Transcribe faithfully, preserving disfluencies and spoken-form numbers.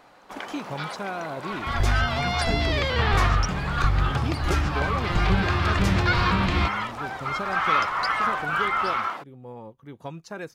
특히 검찰이 경찰 쪽에서 이 뭐라고 경찰한테 수사 공조권 그리고 뭐 그리고 검찰의